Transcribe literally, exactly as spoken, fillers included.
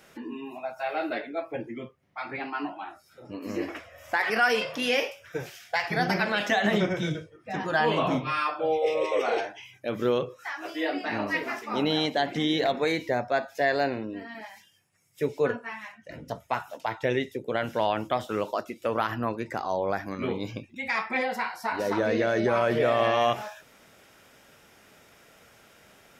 Ora challenge lha iki kok ben dienggo pangkringan manuk, Mas. Heeh. Tak kira iki e. Tak kira tekan madakne iki. Syukurane iki. Ngawur lah. Ya, Bro. Ini tadi apa iki dapat challenge. Cukur cepak padahal iki cukuran plontos lho kok diturahno iki gak oleh ngono iki. Iki kabeh sak sak. Ya ya ya ya ya.